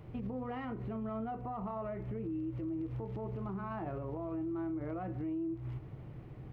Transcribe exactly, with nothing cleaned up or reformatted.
He bore ransom run up a holler tree to me, a foot to my high, a wall in my mirror I dream.